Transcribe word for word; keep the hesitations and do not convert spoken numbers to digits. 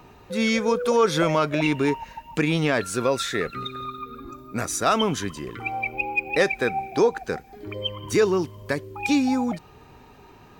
его тоже могли бы принять за волшебника. На самом же деле этот доктор делал такие удивительные